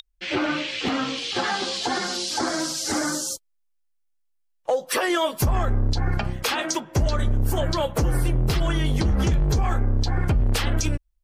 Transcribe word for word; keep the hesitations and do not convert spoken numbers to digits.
Okay, I'm turned. At the party, float on pussy boy, and you get burnt. Acting